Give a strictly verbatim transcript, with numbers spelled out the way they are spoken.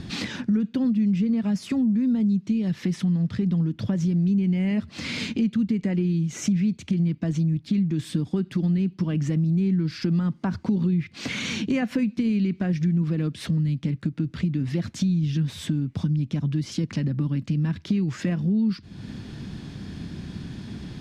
Le temps d'une génération, l'humanité a fait son entrée dans le troisième millénaire et tout est allé si vite qu'il n'est pas inutile de se retourner pour examiner le chemin parcouru. Et à feuilleter les pages du Nouvel Obs, on est quelque peu pris de vertige. Ce premier quart de siècle a d'abord été marqué au fer rouge